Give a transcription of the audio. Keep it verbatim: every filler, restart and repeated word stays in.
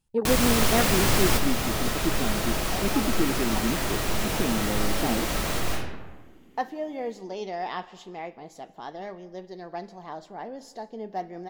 It would mean every A few years later, after she married my stepfather, we lived in a rental house where I was stuck in a bedroom